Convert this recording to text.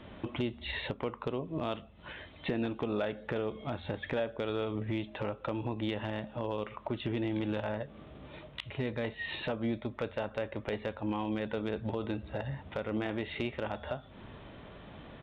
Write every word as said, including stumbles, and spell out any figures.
Please support करो और channel को लाइक करो और सब्सक्राइब कर दो। व्यूज थोड़ा कम हो गया है और कुछ भी नहीं मिल रहा है, इसलिए गाइस सब यूट्यूब पर चाहता है कि पैसा कमाओ। मैं तो बहुत दिन से है, पर मैं अभी सीख रहा था।